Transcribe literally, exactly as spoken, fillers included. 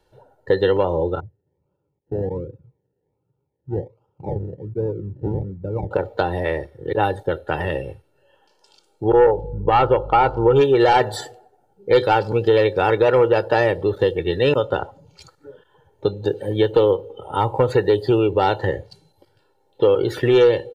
तजुर्बा होगा। करता है, इलाज करता है। वो बाज़ औक़ात वही इलाज एक आदमी के लिए कारगर हो जाता है, दूसरे के लिए नहीं होता। तो ये तो आँखों से देखी हुई बात है। तो इसलिए